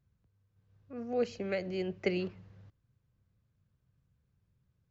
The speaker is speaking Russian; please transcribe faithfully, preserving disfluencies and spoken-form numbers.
восемь один три